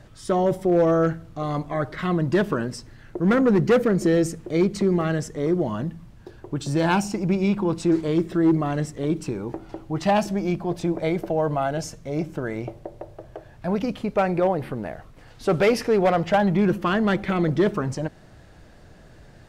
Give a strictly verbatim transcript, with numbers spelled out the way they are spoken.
solve for um, our common difference. Remember, the difference is a two minus a one, which is, it has to be equal to a three minus a two, which has to be equal to a four minus a three. And we can keep on going from there. So basically, what I'm trying to do to find my common difference, and